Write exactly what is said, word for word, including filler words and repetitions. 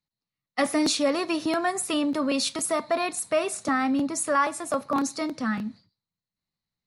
Essentially, we humans seem to wish to separate space-time into slices of constant time.